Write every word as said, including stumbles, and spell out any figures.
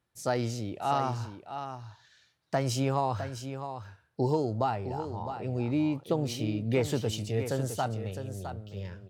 在是啊，是啊，但是吼，但是吼，有好有歹啦吼，因为你总是艺术就是一个真善美的物件。